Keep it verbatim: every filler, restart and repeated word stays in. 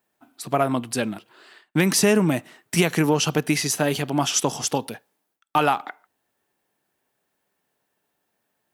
στο παράδειγμα του journal. Δεν ξέρουμε τι ακριβώς απαιτήσεις θα έχει από εμάς ο στόχος τότε. Αλλά